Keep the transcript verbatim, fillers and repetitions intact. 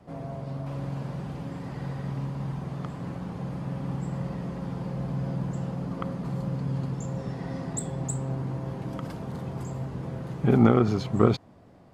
It knows its best.